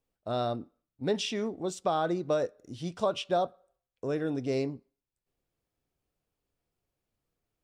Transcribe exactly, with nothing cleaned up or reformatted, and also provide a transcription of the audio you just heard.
Um, Minshew was spotty, but he clutched up later in the game.